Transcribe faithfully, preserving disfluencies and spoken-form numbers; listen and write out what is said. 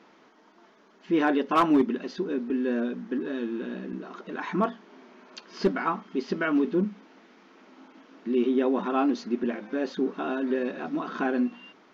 فيها اليطراموي بالأحمر سبعة في سبع مدن اللي هي وهران وسيدي بن العباس ومؤخرا